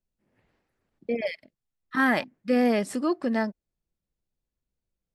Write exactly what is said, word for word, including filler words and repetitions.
で、はい。で、すごくなん